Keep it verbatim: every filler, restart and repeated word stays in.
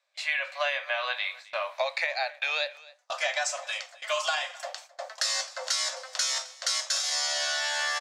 you to play a melody, so. Okay, I do it. Okay, I got something. It goes like.